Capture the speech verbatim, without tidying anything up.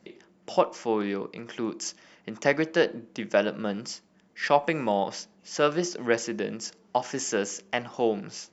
portfolio includes integrated developments shopping malls serviced residence offices and homes